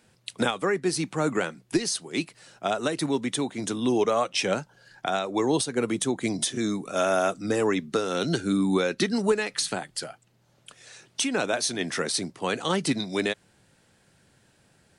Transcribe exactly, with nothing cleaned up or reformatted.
Now, very busy programme this week. Uh, later we'll be talking to Lord Archer. Uh, we're also going to be talking to uh, Mary Byrne, who uh, didn't win X Factor. Do you know, that's an interesting point. I didn't win it.